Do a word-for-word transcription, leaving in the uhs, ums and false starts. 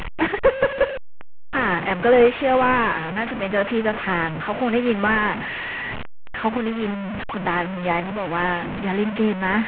อ่าแอมก็เลยเชื่อว่าน่าจะเป็นเจ้าที่เจ้าทางเขาคงได้ยินว่าเขาคงได้ยินคุณตาคุณยายเขาบอกว่าอย่าเล่นเกมนะ